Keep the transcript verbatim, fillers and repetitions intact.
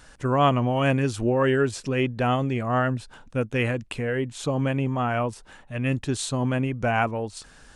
Geronimo and his warriors laid down the arms that they had carried so many miles and into so many battles.